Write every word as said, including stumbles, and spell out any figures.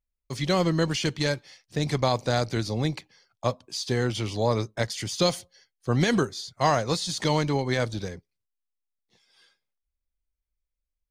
If you don't have a membership yet, think about that. There's a link upstairs. There's a lot of extra stuff for members. All right, let's just go into what we have today.